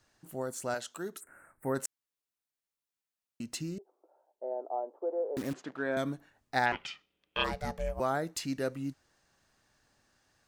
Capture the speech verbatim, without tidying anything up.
forward slash groups forward slash T, and on Twitter and Instagram at I W Y T W.